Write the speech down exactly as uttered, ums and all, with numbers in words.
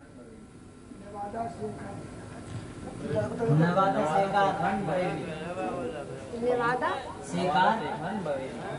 Nawada सेकान Bareilly Nawada सेकान Bareilly